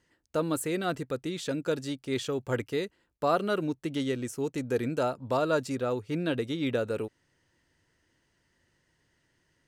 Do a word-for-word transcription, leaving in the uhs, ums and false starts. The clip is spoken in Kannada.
ತಮ್ಮ ಸೇನಾಧಿಪತಿ ಶಂಕರ್ಜಿ ಕೇಶವ್ ಫಡ್ಕೆ, ಪಾರ್ನರ್ ಮುತ್ತಿಗೆಯಲ್ಲಿ ಸೋತಿದ್ದರಿಂದ ಬಾಲಾಜಿ ರಾವ್ ಹಿನ್ನಡೆಗೆ ಈಡಾದರು.